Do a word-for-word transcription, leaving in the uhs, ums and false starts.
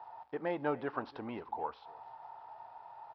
It made no difference to me, of course.